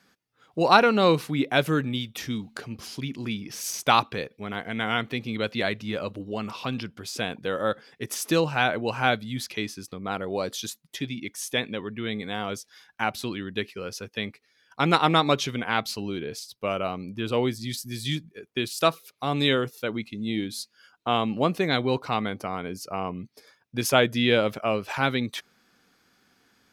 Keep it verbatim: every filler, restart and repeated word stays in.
Well, I don't know if we ever need to completely stop it. When I and I'm thinking about the idea of one hundred percent, there are it still ha- will have use cases no matter what. It's just to the extent that we're doing it now is absolutely ridiculous. I think I'm not I'm not much of an absolutist, but um, there's always use there's use, there's stuff on the earth that we can use. Um, one thing I will comment on is um, this idea of of having to